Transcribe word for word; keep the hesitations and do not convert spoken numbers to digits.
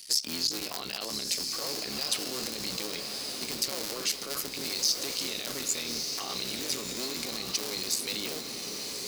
easily on Elementor Pro, and that's what we're going to be doing. You can tell it works perfectly, it's sticky and everything, um, and you guys are really going to enjoy this video.